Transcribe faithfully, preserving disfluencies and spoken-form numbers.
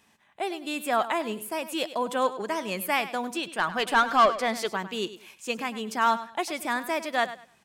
二零一九二零赛季欧洲五大联赛冬季转会窗口正式关闭。先看英超，二十强在这个